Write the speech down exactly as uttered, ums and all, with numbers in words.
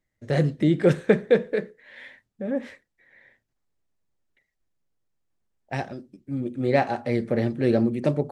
Tantico. Ah, mi- mira, ah, eh, por ejemplo, digamos, yo tampoco